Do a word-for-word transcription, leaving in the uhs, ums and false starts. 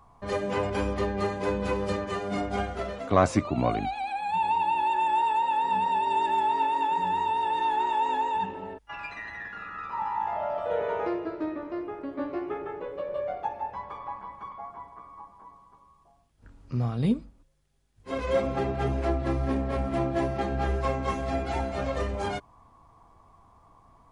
Klasiku, molim. Molim?